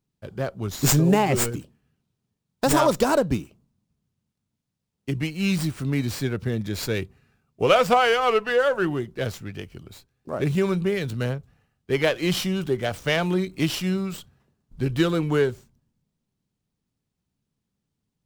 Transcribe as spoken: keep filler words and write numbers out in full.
That was it's so nasty. Good. That's now, how it's got to be. It'd be easy for me to sit up here and just say, well, that's how you ought to be every week. That's ridiculous. Right. They're human beings, man. They got issues. They got family issues. They're dealing with